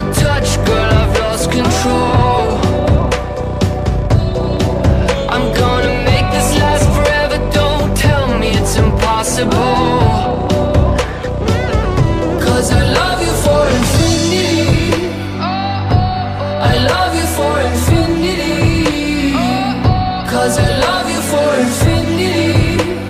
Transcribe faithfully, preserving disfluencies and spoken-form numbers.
Touch, girl, I've lost control. I'm gonna make this last forever. Don't tell me it's impossible, 'cause I love you for infinity. I love you for infinity. 'Cause I love you for infinity.